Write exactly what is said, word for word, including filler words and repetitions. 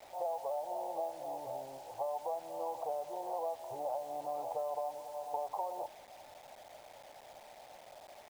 ظنينا به فظنك بالوقت عين الكرم وكن